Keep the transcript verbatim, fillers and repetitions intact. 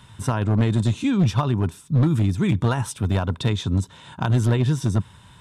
Side were made into huge Hollywood f- movies, really blessed with the adaptations, and his latest is a